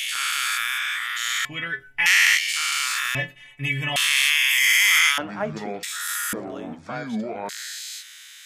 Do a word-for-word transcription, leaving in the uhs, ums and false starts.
Twitter at, and you can all on iTunes.